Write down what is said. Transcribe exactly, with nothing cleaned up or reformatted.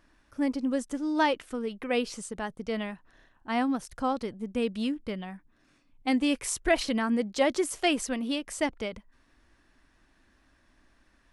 Clinton was delightfully gracious about the dinner. I almost called it the debut dinner. And the expression on the judge's face when he accepted.